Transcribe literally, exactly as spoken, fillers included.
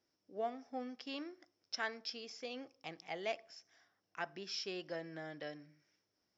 Wong Hung Khim Chan Chee Seng and Alex Abisheganaden